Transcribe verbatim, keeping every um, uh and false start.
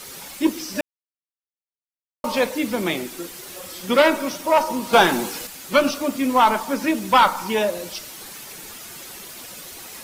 E precisamos, objetivamente, se durante os próximos anos vamos continuar a fazer debates e a